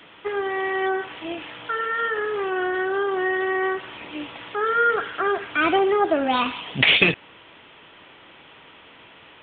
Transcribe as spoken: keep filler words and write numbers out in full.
I don't know the rest.